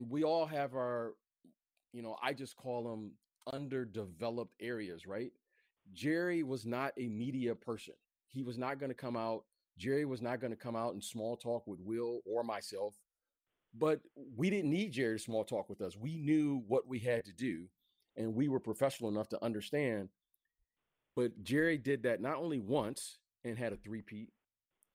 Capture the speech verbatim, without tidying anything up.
we all have our, you know, I just call them underdeveloped areas, right? Jerry was not a media person. He was not going to come out. Jerry was not going to come out and small talk with Will or myself, but we didn't need Jerry to small talk with us. We knew what we had to do, and we were professional enough to understand. But Jerry did that not only once and had a three-peat,